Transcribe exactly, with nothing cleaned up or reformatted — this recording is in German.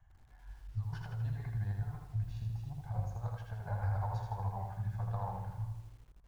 So stabile Gewebe mit Chitinpanzer stellen eine Herausforderung für die Verdauung dar.